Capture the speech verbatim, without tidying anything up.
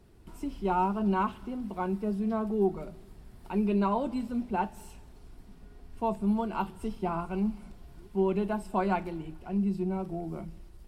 siebzig Jahre nach dem Brand der Synagoge, an genau diesem Platz vor fünfundachtzig Jahren wurde das Feuer gelegt an die Synagoge.